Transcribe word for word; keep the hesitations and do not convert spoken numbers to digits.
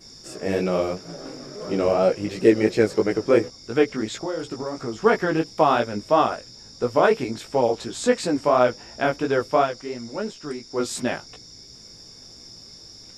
And, uh, you know, I, he just gave me a chance to go make a play. The victory squares the Broncos' record at five and five. The Vikings fall to six and five after their five-game win streak was snapped.